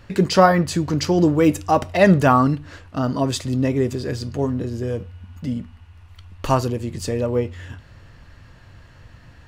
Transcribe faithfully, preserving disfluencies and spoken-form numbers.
You can try to control the weight up and down. Um, obviously, the negative is as important as the the positive, you could say that way.